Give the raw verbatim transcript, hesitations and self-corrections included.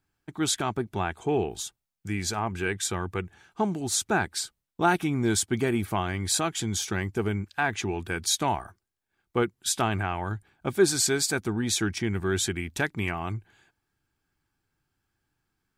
Microscopic black holes. These objects are but humble specks, lacking the spaghettifying suction strength of an actual dead star. But Steinhauer, a physicist at the research university Technion,